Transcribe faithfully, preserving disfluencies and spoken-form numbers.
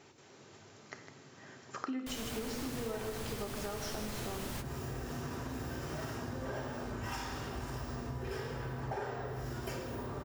Включи песню «Белорусский вокзал. Шансон».